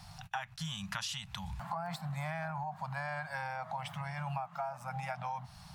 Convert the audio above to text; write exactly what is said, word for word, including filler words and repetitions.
aqui em Caxito. Com este dinheiro vou poder eh, construir uma casa de adobe.